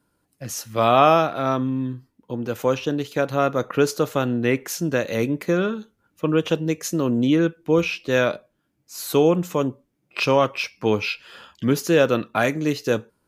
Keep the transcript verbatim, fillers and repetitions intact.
Es war, ähm, um der Vollständigkeit halber, Christopher Nixon, der Enkel von Richard Nixon, und Neil Bush, der Sohn von George Bush. Müsste ja dann eigentlich der